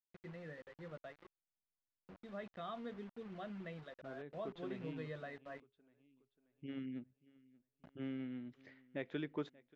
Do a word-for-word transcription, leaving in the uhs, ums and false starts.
नहीं रहेगा ये बताइए, क्योंकि भाई काम में बिल्कुल मन नहीं लग रहा है, अरे बहुत कुछ बोरिंग हो नहीं, गई है लाइफ भाई। कुछ नहीं। हम्म हम्म एक्चुअली कुछ